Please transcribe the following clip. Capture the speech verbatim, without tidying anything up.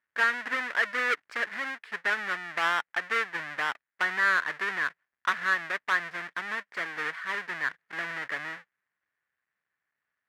ꯀꯥꯡꯗ꯭ꯔꯨꯝ ꯑꯗꯨ ꯆꯠꯍꯟꯈꯤꯕ ꯉꯝꯕ ꯑꯗꯨꯒꯨꯝꯕ ꯄꯅꯥ ꯑꯗꯨꯅ ꯑꯍꯥꯟꯕ ꯄꯥꯟꯖꯟ ꯑꯃ ꯆꯜꯂꯦ ꯍꯥꯏꯗꯨꯅ ꯂꯧꯅꯒꯅꯤ꯫